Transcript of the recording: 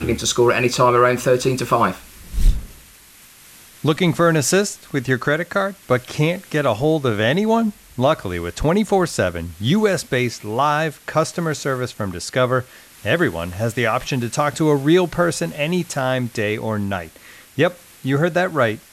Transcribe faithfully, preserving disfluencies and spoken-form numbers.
looking to score at any time around thirteen to five. Looking for an assist with your credit card, but can't get a hold of anyone? Luckily, with twenty-four seven U S-based live customer service from Discover, everyone has the option to talk to a real person anytime, day or night. Yep, you heard that right.